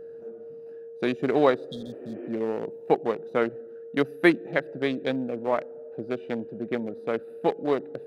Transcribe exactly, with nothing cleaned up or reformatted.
So you should always start with your footwork. So your feet have to be in the right position to begin with. So footwork